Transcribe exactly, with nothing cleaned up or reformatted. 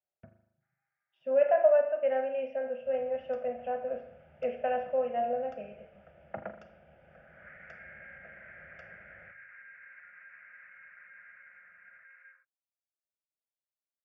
Zuetako batzuk erabili izan duzue inoiz zeukentzat euskarazko idazlanak egiteko?